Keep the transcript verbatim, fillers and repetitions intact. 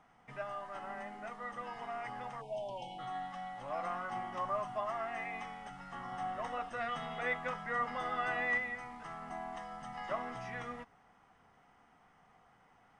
Down and I never know when I come around what I'm gonna find. Don't let them make up your mind. Don't you